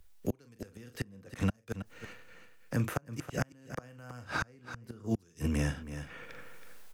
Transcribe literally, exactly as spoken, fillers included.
oder mit der Wirtin in der Kneipe, empfand ich eine beinahe heilende Ruhe in mir.